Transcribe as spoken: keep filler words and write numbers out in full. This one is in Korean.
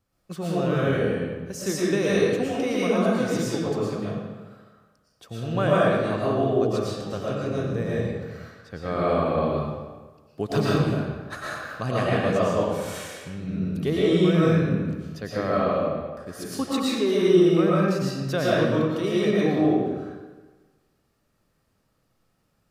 방송을 했을 때 총게임을 한 적이 있을 거거든요. 정말 그냥 바보같이 보다 끝났는데 제가 못하면 많이 안 해봐서 음, 게임은 제가 그 스포츠 게임은 진짜 이것도 게임이고